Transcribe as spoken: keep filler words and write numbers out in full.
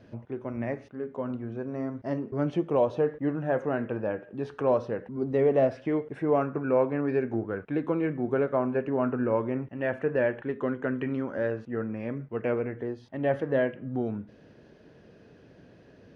Click on next, click on username, and once you cross it, you don't have to enter that, just cross it. They will ask you if you want to log in with your Google. Click on your Google account that you want to log in, and after that click on continue as your name, whatever it is, and after that boom,